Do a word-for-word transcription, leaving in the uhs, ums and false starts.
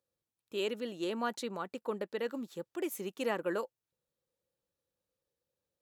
தேர்வில் ஏமாற்றி மாட்டிக்கொண்ட பிறகும் எப்படி சிரிக்கிறார்களோ!